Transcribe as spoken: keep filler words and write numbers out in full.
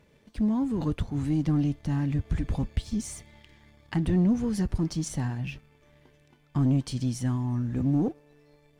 Comment vous retrouvez dans l'état le plus propice à de nouveaux apprentissages, en utilisant le mot,